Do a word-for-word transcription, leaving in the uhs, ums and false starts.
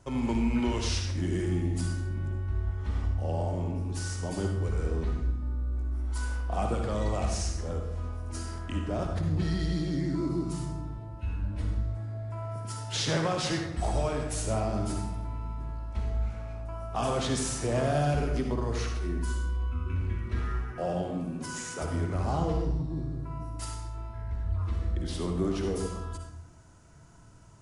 Množky on s vami byl a tak laskav i tak mil. Vše vaši kольца a vaši серьги, брошки он собирал и судочок